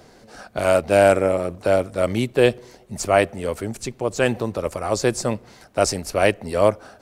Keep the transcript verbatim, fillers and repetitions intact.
äh, der, der, der Miete im zweiten Jahr fünfzig Prozent, unter der Voraussetzung, dass im zweiten Jahr